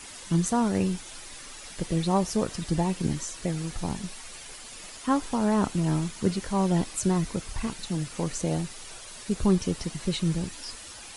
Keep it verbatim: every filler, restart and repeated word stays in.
"I'm sorry, but there's all sorts of tobacconists," Farrell replied. "How far out, now, would you call that smack with the patch on the foresail?" He pointed to the fishing boats.